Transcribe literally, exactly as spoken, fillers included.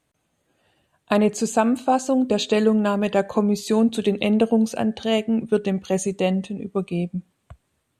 Eine Zusammenfassung der Stellungnahme der Kommission zu den Änderungsanträgen wird dem Präsidenten übergeben.